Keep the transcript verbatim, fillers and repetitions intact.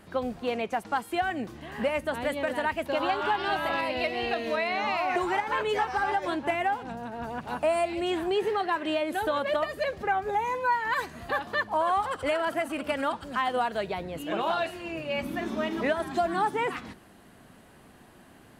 con quien echas pasión. De estos Ay, tres personajes que bien conoces. Ay, qué bien te fue. Tu gran amigo Pablo Montero, el mismísimo Gabriel no Soto. No me metas en problemas. O le vas a decir que no a Eduardo Yáñez. No, sí, este es bueno. ¿Los conoces?